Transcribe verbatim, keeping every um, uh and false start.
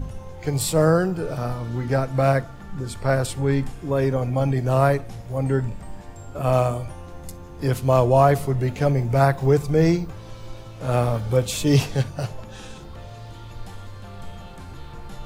Concerned. Uh, we got back this past week late on Monday night, wondered uh, if my wife would be coming back with me, uh, but she